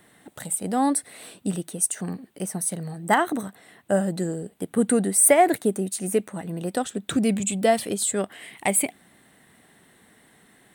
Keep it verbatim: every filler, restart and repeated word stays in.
précédente, il est question essentiellement d'arbres, euh, de, des poteaux de cèdre qui étaient utilisés pour allumer les torches. Le tout début du D A F est sur assez